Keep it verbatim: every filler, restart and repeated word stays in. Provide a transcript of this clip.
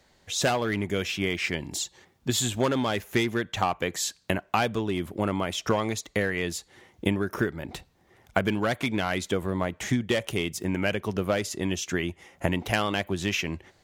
salary negotiations. This is one of my favorite topics, and I believe one of my strongest areas in recruitment. I've been recognized over my two decades in the medical device industry and in talent acquisition